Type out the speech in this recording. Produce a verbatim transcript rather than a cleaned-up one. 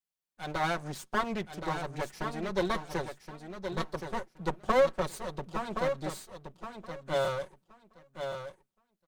and I have responded to those objections, you know, the lectures, you know, the but the, the purpose or the point of this uh, uh,